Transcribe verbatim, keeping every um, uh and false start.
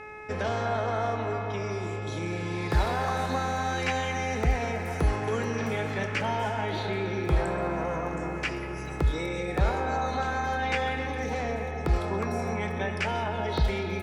दाम की ये रामायण है पुण्य कथा श्री राम की, ये रामायण है पुण्य कथा श्री